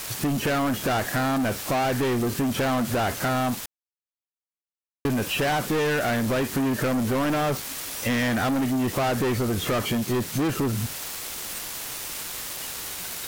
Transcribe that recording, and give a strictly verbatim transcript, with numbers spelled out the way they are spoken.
listing challenge dot com. That's five day listing challenge dot com. In the chat there, I invite for you to come and join us, and I'm going to give you five days of instruction. If this was